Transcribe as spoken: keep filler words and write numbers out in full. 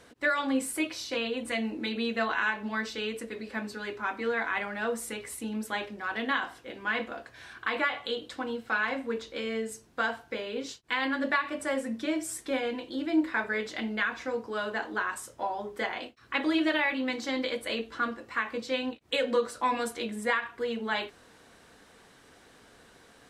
There are only six shades, and maybe they'll add more shades if it becomes really popular. I don't know. Six seems like not enough in my book. I got eight twenty-five, which is buff beige. And on the back it says, give skin even coverage and natural glow that lasts all day. I believe that I already mentioned it's a pump packaging. It looks almost exactly like